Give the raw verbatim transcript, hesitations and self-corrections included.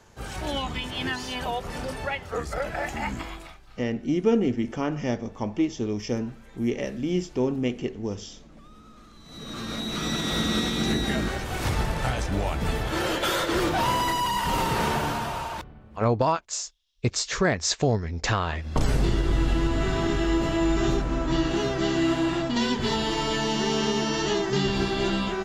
And even if we can't have a complete solution, we at least don't make it worse. Together as one. Autobots, it's transforming time.